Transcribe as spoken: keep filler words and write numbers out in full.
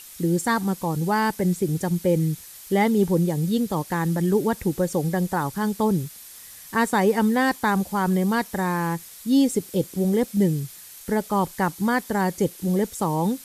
หรือทราบมาก่อนว่าเป็นสิ่งจำเป็นและมีผลอย่างยิ่งต่อการบรรลุวัตถุประสงค์ดังกล่าวข้างต้นอาศัยอำนาจตามความในมาตรายี่สิบเอ็ดวงเล็บหนึ่งประกอบกับมาตราเจ็ดวงเล็บสอง